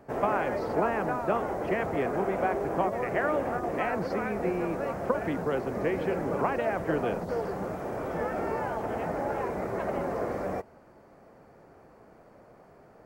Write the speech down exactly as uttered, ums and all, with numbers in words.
Five slam dunk champion. We'll be back to talk to Harold and see the trophy presentation right after this.